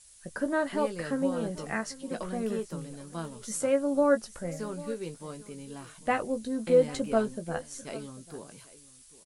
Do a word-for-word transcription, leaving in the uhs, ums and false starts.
I could not help coming in to ask you to pray with me, to say the Lord's Prayer. That will do good to both of us.